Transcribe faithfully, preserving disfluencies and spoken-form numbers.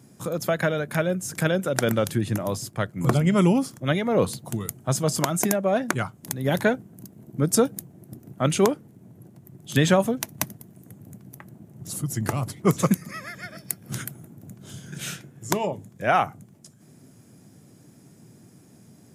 zwei Kalenz-Advent-Türchen auspacken müssen. Und dann gehen wir los? Und dann gehen wir los. Cool. Hast du was zum Anziehen dabei? Ja. Eine Jacke? Mütze? Handschuhe? Schneeschaufel? Das ist vierzehn Grad. So. Ja.